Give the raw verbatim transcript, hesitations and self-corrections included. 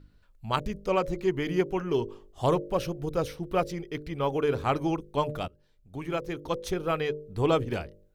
মাটির তলা থেকে বেরিয়ে পড়ল হরপ্পা সভ্যতার সুপ্রাচীন একটি নগরের হাড়গোড় কঙ্কাল, গুজরাতের কচ্ছের রানে ধোলাভিরায়